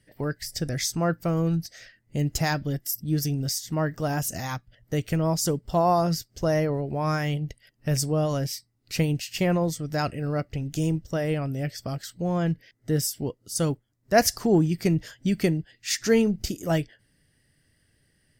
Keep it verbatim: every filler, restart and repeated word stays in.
works to their smartphones and tablets using the Smart Glass app. They can also pause, play, or rewind, as well as change channels without interrupting gameplay on the Xbox One. This will, so that's cool. You can you can stream t- like